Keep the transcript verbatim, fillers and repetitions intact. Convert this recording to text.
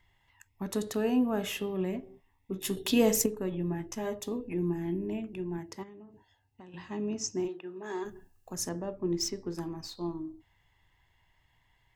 Watoto wengi wa shule huchukia siku ya Jumatatu, Jumanne, Jumatano, Alhamisi na Ijumaa kwa sababu ni siku za masomo.